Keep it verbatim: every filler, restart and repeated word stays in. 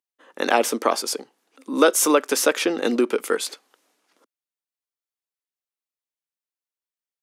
and add some processing. Let's select a section and loop it first.